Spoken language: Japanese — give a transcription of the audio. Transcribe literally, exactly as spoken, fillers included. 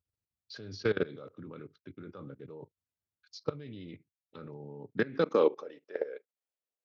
先生が車で送ってくれたんだけど、ふつかめに、あの、レンタカーを借りて